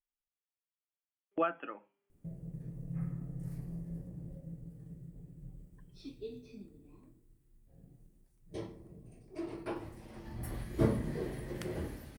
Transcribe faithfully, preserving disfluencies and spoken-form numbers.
cuatro, 십일 층입니다.